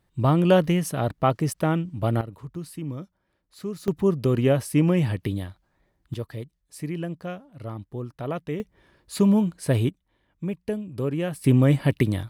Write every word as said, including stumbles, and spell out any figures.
ᱵᱟᱝᱞᱟᱫᱮᱥ ᱟᱨ ᱯᱟᱠᱤᱥᱛᱟᱱ ᱵᱟᱱᱟᱨ ᱜᱷᱩᱴᱩ ᱥᱤᱢᱟᱹ ᱥᱩᱨᱥᱩᱯᱩᱨ ᱫᱚᱨᱭᱟ ᱥᱤᱢᱟᱹᱭ ᱦᱟᱹᱴᱤᱧᱟ, ᱡᱚᱠᱷᱮᱡ ᱥᱨᱤᱞᱚᱝᱠᱟ ᱨᱟᱢᱯᱳᱞ ᱛᱟᱞᱟᱛᱮ ᱥᱩᱢᱩᱝ ᱥᱟᱹᱦᱤᱡ ᱢᱤᱫᱴᱟᱝ ᱫᱚᱨᱭᱟ ᱥᱤᱢᱟᱹᱭ ᱦᱟᱹᱴᱤᱧᱟ ᱾